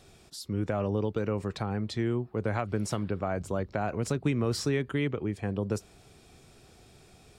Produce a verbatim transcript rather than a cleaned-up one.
smooth out a little bit over time too, where there have been some divides like that, where it's like we mostly agree, but we've handled this